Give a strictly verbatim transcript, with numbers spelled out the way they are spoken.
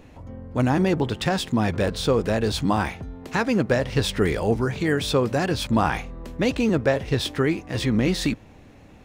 When I'm able to test my bet, so that is my having a bet history over here, so that is my making a bet history, as you may see.